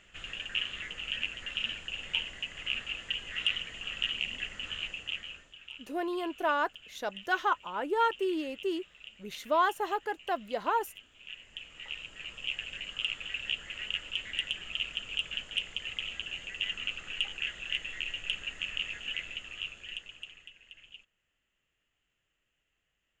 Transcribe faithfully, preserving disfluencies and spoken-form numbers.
ध्वनियन्त्रात् शब्दः आयातीयेति विश्वासः कर्तव्यः अस्ति।